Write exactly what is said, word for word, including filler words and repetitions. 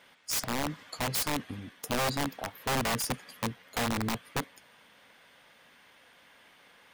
Sound, calcium, and tyrosine are four basic trigonometric